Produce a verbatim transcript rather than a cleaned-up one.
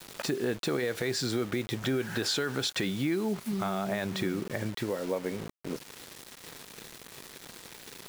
to, uh, till we have faces would be to do a disservice to you uh, and to and to our loving